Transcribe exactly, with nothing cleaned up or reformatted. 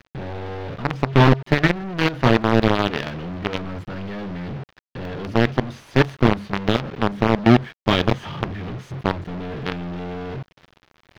Eee, ama storytelling'in de faydaları var yani. Onu görmezden gelmeyin. Eee, özellikle bu ses konusunda insana büyük fayda sağlıyor spontane eee